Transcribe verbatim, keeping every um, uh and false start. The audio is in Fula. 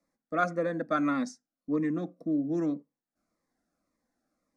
Place de l'Indépendance woni nokku wuro